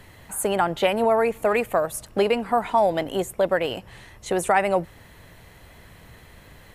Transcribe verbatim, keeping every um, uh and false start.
Seen on January thirty-first, leaving her home in East Liberty. She was driving a